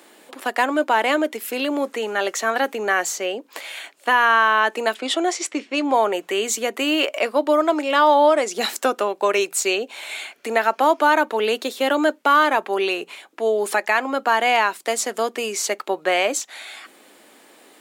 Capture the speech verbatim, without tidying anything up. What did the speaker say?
που θα κάνουμε παρέα με τη φίλη μου την Αλεξάνδρα Τινάση. Θα την αφήσω να συστηθεί μόνη της, γιατί εγώ μπορώ να μιλάω ώρες για αυτό το κορίτσι. Την αγαπάω πάρα πολύ και χαίρομαι πάρα πολύ που θα κάνουμε παρέα αυτές εδώ τις εκπομπές.